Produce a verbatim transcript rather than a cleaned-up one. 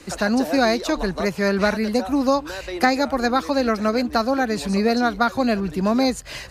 Este anuncio ha hecho que el precio del barril de crudo caiga por debajo de los noventa dólares, su nivel más bajo en el último mes.